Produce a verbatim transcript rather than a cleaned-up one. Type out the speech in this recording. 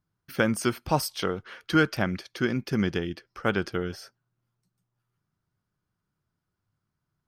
defensive posture to attempt to intimidate predators.